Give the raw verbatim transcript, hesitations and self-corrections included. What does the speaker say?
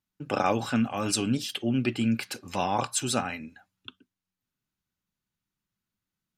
brauchen also nicht unbedingt wahr zu sein.